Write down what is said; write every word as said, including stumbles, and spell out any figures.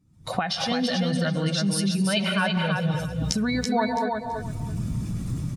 questions and those revelations. So you might have three or four